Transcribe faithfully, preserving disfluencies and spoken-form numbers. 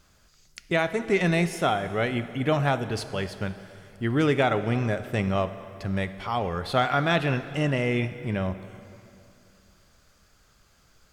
Yeah, I think the N A side, right? You, you don't have the displacement. You really got to wing that thing up to make power. So I, I imagine an N A, you know,